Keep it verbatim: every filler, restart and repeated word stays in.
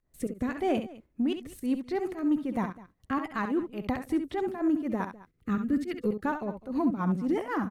ᱥᱮᱛᱟᱜ ᱨᱮ ᱢᱤᱫ ᱥᱤᱯᱴ ᱨᱮᱢ ᱠᱟᱹᱢᱤ ᱠᱮᱫᱟ ᱟᱨ ᱟᱹᱭᱩᱵ ᱮᱴᱟᱜ ᱥᱤᱯᱴ ᱨᱮᱢ ᱠᱟᱹᱢᱤ ᱠᱮᱫᱟ᱾ ᱟᱢ ᱫᱚ ᱪᱮᱫ ᱚᱠᱟ ᱚᱠᱛᱚ ᱦᱚᱸ ᱵᱟᱢ ᱡᱤᱨᱟᱹᱜᱼᱟ?